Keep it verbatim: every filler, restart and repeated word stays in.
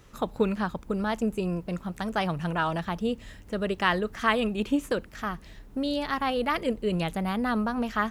ขอบคุณค่ะขอบคุณมากจริงๆเป็นความตั้งใจของทางเรานะคะที่จะบริการลูกค้าอย่างดีที่สุดค่ะมีอะไรด้านอื่นๆอยากจะแนะนำบ้างไหมคะ